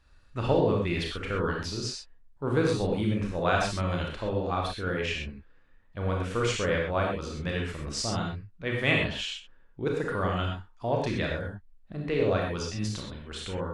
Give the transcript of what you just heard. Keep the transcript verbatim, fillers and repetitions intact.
The whole of these protuberances were visible even to the last moment of total obscuration, and when the first ray of light was emitted from the sun, they vanished, with the corona, altogether, and daylight was instantly restored.